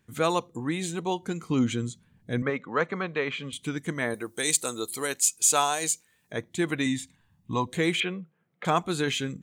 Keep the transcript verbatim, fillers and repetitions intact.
develop reasonable conclusions, and make recommendations to the commander based on the threat's size, activities, location, composition,